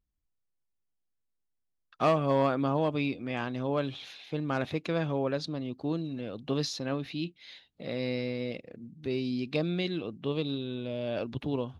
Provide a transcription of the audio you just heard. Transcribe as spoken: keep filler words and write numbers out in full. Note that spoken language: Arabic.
اه هو ما هو بي يعني هو الفيلم على فكرة هو لازم أن يكون الدور الثانوي فيه آه بيجمل الدور ال- البطولة.